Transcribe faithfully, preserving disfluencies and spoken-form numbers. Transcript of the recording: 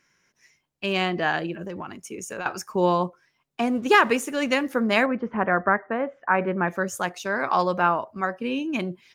And, uh, you know, they wanted to. So that was cool. And yeah, basically then from there, we just had our breakfast. I did my first lecture all about marketing and